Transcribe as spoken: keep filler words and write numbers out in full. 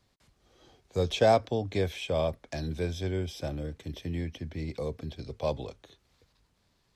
The chapel, gift shop, and visitor center continue to be open to the public.